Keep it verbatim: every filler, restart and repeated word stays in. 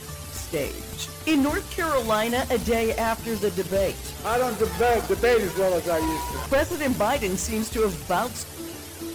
stage. In North Carolina, a day after the debate. I don't debate, debate as well as I used to. President Biden seems to have bounced